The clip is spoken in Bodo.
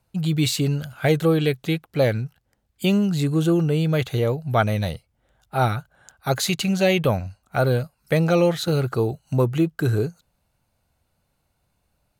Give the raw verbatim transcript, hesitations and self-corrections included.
गिबिसिन हाइड्र'इलेक्ट्रिक प्लेन्ट, इं जिगुजौ नै मायथाइयाव बानायनाय, आ आगसिथिंजाय दं आरो बेंगालर सोहोरखौ मोब्लिब गोहो